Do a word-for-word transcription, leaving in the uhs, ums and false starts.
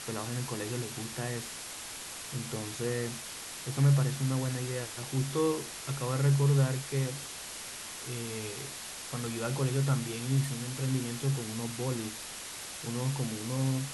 pelados en el colegio les gusta eso. Entonces, eso me parece una buena idea. Justo acabo de recordar que eh, cuando yo iba al colegio también inicié un emprendimiento con unos bolis, unos como unos